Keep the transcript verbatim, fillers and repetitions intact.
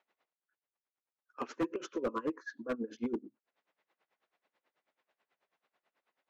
Els temples ptolemaics van més lluny.